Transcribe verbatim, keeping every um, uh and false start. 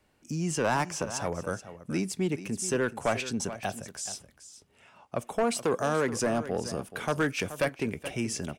Ease of access, however, leads me to consider questions of ethics. Of course, there are examples of coverage affecting a case in a